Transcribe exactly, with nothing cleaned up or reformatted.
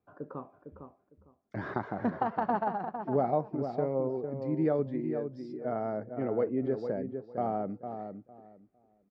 Good call. Good call. Good call. well, well, so, so D D L G, D D L G is, uh, you know, what you just said. Um, um,